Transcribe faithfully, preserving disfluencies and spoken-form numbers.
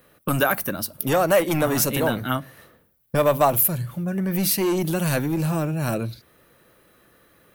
Under akten alltså? Ja, nej, innan ja, vi satt innan, igång. Ja. Jag bara, varför? Hon bara, men vi säger illa det här, vi vill höra det här.